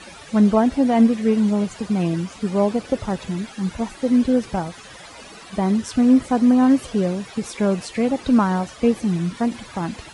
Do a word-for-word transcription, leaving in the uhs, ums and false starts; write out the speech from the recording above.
When Blunt had ended reading the list of names, he rolled up the parchment and thrust it into his belt. Then, swinging suddenly on his heel, he strode straight up to Miles, facing him front to front.